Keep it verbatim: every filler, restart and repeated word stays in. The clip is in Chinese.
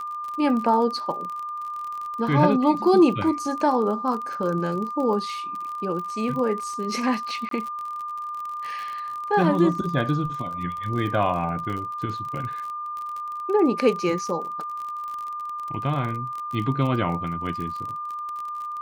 面包虫。然后如果你不知道的话，可能或许有机会吃下去。但还是吃起来就是粉，也没味道啊，就就是粉。那你可以接受吗？我当然，你不跟我讲，我可能会接受。